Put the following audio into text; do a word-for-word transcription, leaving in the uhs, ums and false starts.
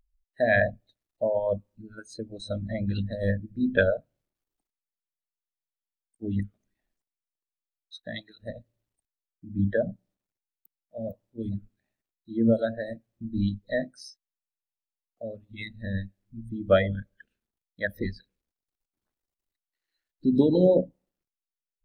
hat, और let's say वो some angle है बीटा, वो ये उसका एंगल है बीटा, और वो ये वाला है बी एक्स, और ये है वी वाई वेक्टर या फेजर। तो दोनों